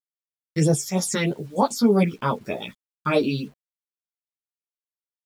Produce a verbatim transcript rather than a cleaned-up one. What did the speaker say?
is assessing what's already out there, that is